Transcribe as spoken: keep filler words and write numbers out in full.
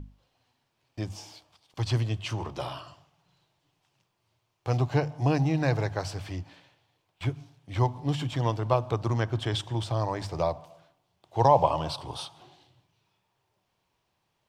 După ce vine ciurda. Pentru că, mă, nici n-ai vrea ca să fii. Eu, eu nu știu cine l-a întrebat pe drume cât ți-a exclus anul ăsta, dar cu roba am exclus.